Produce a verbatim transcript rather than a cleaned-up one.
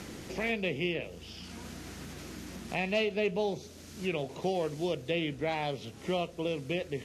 A friend of his, and they, they both, you know, cord wood. Dave drives the truck a little bit. They